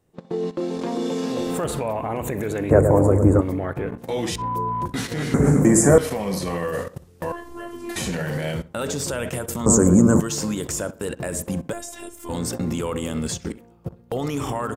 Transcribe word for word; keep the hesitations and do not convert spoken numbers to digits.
First of all, I don't think there's any headphones like these on the market. Oh, sh**. These headphones are, are revolutionary, man. Electrostatic headphones are universally accepted as the best headphones in the audio industry. Only hard